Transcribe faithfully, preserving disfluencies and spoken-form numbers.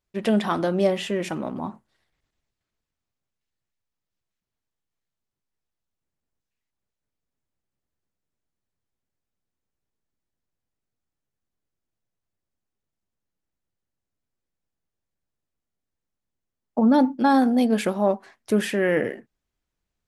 就正常的面试什么吗？哦，那那那个时候就是